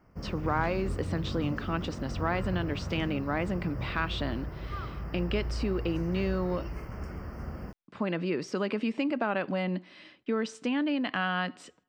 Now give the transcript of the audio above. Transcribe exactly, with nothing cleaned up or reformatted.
to rise essentially in consciousness, rise in understanding, rise in compassion, and get to a new point of view. So like if you think about it, when you're standing at